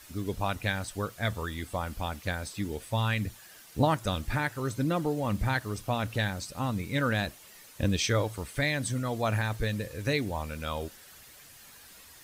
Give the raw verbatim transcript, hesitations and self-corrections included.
Google Podcasts, wherever you find podcasts, you will find Locked On Packers, the number one Packers podcast on the internet, and the show for fans who know what happened. They want to know.